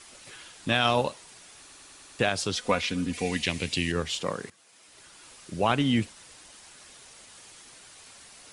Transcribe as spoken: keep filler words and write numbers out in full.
Now, to ask this question before we jump into your story, why do you